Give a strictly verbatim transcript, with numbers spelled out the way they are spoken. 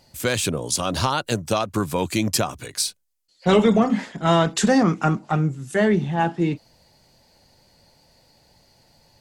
Professionals on hot and thought-provoking topics. Hello, everyone. Uh, today, I'm, I'm I'm very happy